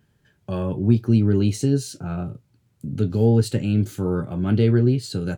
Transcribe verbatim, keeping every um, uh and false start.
uh, weekly releases. Uh, the goal is to aim for a Monday release, so that